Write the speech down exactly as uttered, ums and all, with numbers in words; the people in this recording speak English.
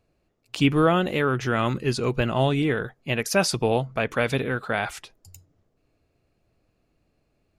Quiberon Aerodrome is open all year and accessible by private aircraft.